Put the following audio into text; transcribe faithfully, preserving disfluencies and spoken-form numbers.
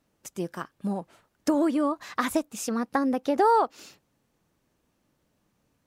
っていうかもう動揺焦ってしまったんだけど、